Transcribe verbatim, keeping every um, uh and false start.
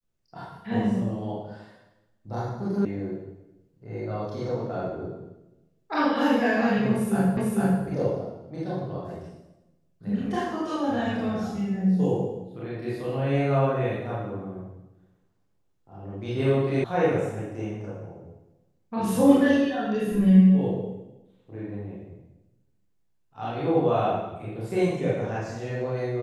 あ、で、はい。その、バックトゥーいう映画は聞いたことある？あ、はいはい、ありうん、ます。あ、あ、ます。見たことある。見たことはないけど。ね、見たことはないかもしないかな。れないです。そう。それで、その映画はね、多分、あの、ビデオテープ、回が最低見たと思う。あ、そんなになんですね。そう。それでね、あの、要は、えっと、せんきゅうひゃくはちじゅうごねんの